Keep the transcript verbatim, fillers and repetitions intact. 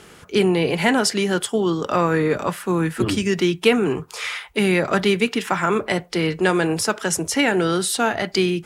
end, end han også lige havde troet, og, og få, få kigget det igennem. Og det er vigtigt for ham, at når man så præsenterer noget, så er det